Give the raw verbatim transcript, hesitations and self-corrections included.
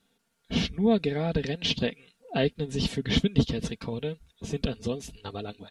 Schnurgerade Rennstrecken eignen sich für Geschwindigkeitsrekorde, sind ansonsten aber langweilig.